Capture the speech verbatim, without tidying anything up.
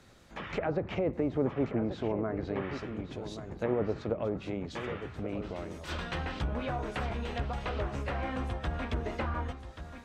As a kid, these were the people you saw in magazines that you just, they were the sort of O Gs for me growing up. We always hang in the buffalo stands.